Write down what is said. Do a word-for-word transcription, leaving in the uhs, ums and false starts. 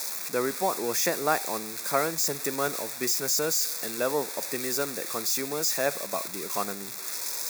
The report will shed light on current sentiment of businesses and level of optimism that consumers have about the economy.